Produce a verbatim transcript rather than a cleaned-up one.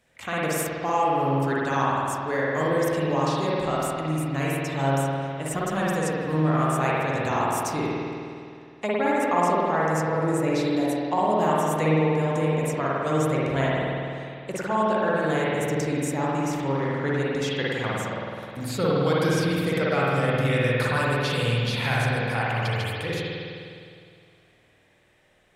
kind of spa room for dogs where owners can wash their pups in these nice tubs, and sometimes there's a groomer on site for the dogs too. And Greg is also part of this organization that's all about sustainable building and smart real estate planning. It's called the Urban Land Institute Southeast Florida Caribbean District Council. So what does he think about the idea that climate change has an impact on gentrification?